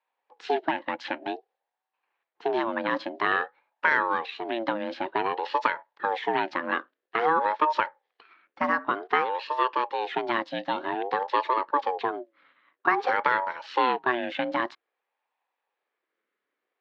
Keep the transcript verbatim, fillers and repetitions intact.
机会和潜力。今天我们邀请到大武市民动员协会的理事长侯淑瑞长老来和我们分享，在他广泛与世界各地宣教机构和运动接触的过程中，观察到哪些关于宣教